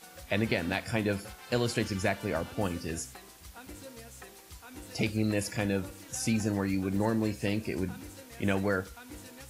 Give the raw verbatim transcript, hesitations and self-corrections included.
And again, that kind of illustrates exactly our point, is taking this kind of season where you would normally think it would, you know, where